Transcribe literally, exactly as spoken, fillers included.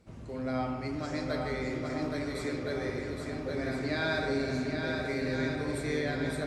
Con la misma agenda que, agenda que siempre de siempre veranear y que el evento sea